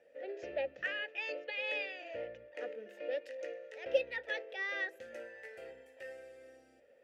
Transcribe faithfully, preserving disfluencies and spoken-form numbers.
ins Bett, ab ins Bett, ab ins Bett, der Kinderpodcast.